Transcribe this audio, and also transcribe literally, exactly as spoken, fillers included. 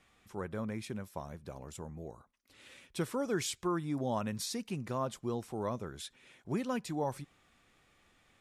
for a donation of five dollars or more. To further spur you on in seeking God's will for others, we'd like to offer